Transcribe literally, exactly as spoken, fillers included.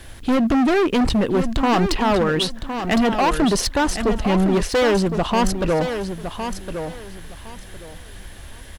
He had been very intimate with Tom Towers, and had often discussed with him the affairs of the hospital.